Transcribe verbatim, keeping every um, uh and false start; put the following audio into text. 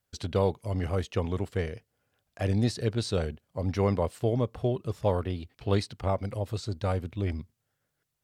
Mister Dog, I'm your host, John Littlefair, and in this episode, I'm joined by former Port Authority Police Department Officer David Lim.